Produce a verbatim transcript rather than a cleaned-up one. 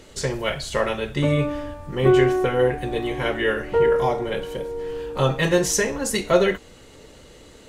Same way, start on a D, major third, and then you have your, your augmented fifth. Um, and then same as the other